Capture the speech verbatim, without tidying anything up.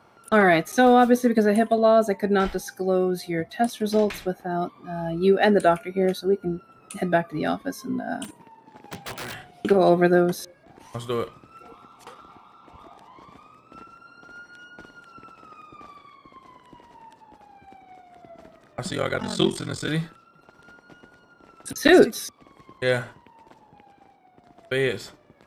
Alright, so obviously because of HIPAA laws, I could not disclose your test results without uh, you and the doctor here, so we can head back to the office and uh, go over those. Let's do it. I see y'all got the suits in the city. Suits? Yeah. Feds.